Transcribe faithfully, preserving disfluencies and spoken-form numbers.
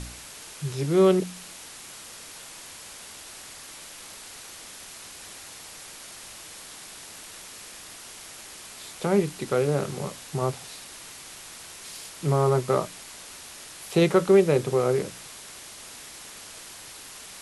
自分を、スタイルっていうかあれだよ、まあ、まあ、まあなんか、性格みたいなところあるよね。